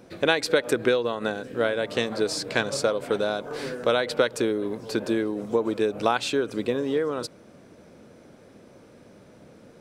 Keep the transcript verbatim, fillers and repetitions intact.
And I expect to build on that, right? I can't just kind of settle for that. But I expect to, to do what we did last year at the beginning of the year when I was